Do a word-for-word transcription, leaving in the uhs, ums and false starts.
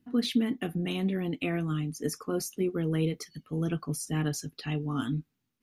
The establishment of Mandarin Airlines is closely related to the political status of Taiwan.